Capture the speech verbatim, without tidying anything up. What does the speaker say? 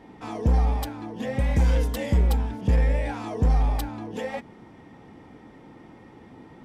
I rock, yeah, I steal, yeah, I rock, yeah.